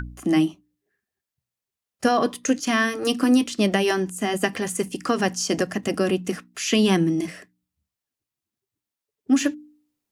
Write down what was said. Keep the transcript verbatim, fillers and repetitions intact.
To odczucia niekoniecznie dające zaklasyfikować się do kategorii tych przyjemnych. Muszę